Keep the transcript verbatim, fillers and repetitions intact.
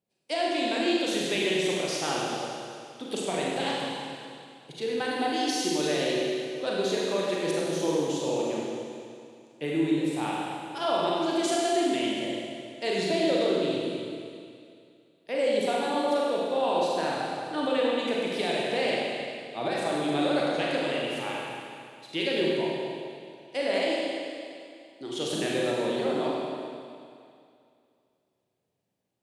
E anche il marito si sveglia di soprassalto, tutto spaventato, e ci rimane malissimo lei quando si accorge che è stato solo un sogno. E lui le fa: oh, ma cosa ti è saltato in mente? Eri sveglio o dormivi? E lei gli fa: ma non l'ho fatto apposta, non volevo mica picchiare te. Vabbè, fa lui: ma allora cos'è che volevi fare? Spiegami un po'. E lei, non so se ne aveva voglia o no,